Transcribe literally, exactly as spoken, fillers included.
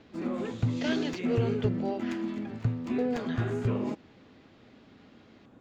танец бурундуков уно